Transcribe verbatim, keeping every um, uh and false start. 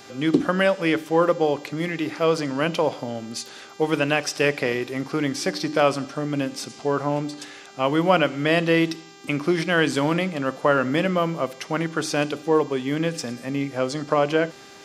New permanently affordable community housing rental homes over the next decade, including sixty thousand permanent support homes. Uh, we want to mandate inclusionary zoning and require a minimum of twenty percent affordable units in any housing project.